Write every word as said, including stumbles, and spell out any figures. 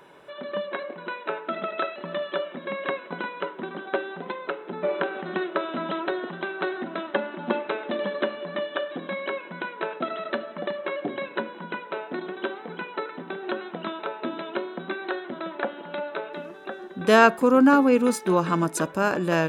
د کرونا وایروس دوهمه څپه له